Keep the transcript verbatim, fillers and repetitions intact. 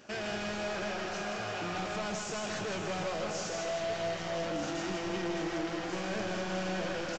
نفس صخره برا سلیمه